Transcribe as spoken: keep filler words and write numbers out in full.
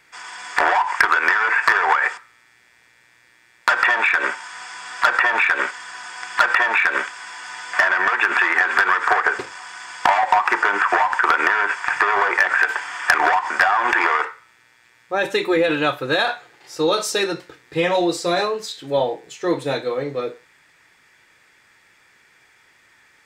Walk to the nearest stairway. Attention. Attention. Attention. An emergency has been reported. All occupants walk to the nearest stairway exit and walk down to your... I think we had enough of that. So let's say the panel was silenced. Well, strobe's not going, but...